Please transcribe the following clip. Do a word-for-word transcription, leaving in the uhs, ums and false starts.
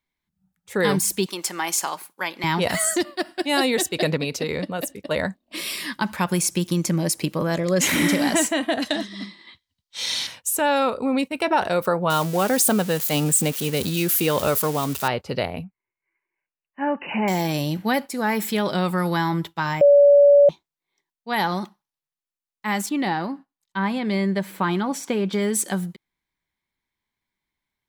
True. I'm speaking to myself right now. Yes. Yeah, you're speaking to me too. Let's be clear. I'm probably speaking to most people that are listening to us. So when we think about overwhelm, what are some of the things, Nikki, that you feel overwhelmed by today? Okay. What do I feel overwhelmed by? Well, as you know, I am in the final stages of